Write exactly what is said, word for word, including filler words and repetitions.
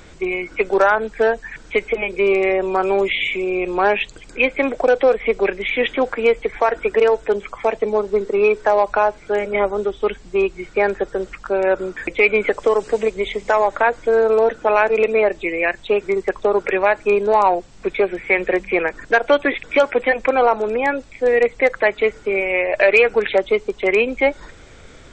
de siguranță, ce ține de mănuși, măști. Este îmbucurător, sigur, deși știu că este foarte greu, pentru că foarte mulți dintre ei stau acasă neavând o sursă de existență, pentru că cei din sectorul public, deși stau acasă, lor salariile merge, iar cei din sectorul privat, ei nu au cu ce să se întrețină. Dar totuși, cel puțin până la moment, respectă aceste reguli și aceste cerințe